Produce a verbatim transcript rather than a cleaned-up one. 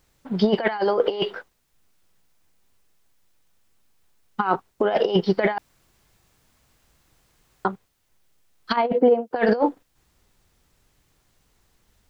घी का डालो एक। हाँ पूरा एक घी का डालो। हाई फ्लेम कर दो।